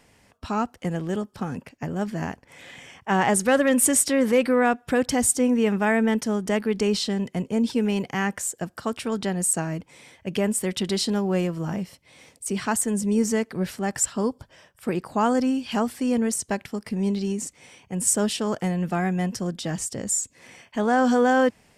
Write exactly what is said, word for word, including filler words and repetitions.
pop and a little punk. I love that. Uh, as brother and sister, they grew up protesting the environmental degradation and inhumane acts of cultural genocide against their traditional way of life. See, Hassan's music reflects hope for equality, healthy and respectful communities, and social and environmental justice. Hello, hello.